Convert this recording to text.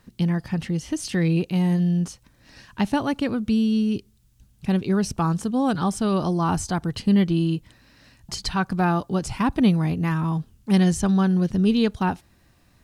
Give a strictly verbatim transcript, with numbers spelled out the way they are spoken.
in our country's history. And I felt like it would be kind of irresponsible and also a lost opportunity to talk about what's happening right now. And as someone with a media platform,